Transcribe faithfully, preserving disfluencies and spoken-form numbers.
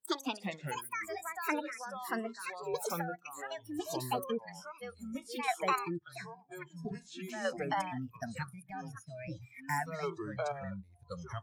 Timing. Timing. From the from the from the from the story.